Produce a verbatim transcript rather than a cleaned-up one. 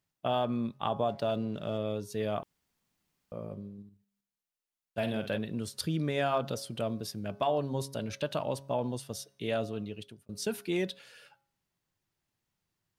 ähm, aber dann äh, sehr ähm, deine, deine Industrie mehr, dass du da ein bisschen mehr bauen musst, deine Städte ausbauen musst, was eher so in die Richtung von Civ geht.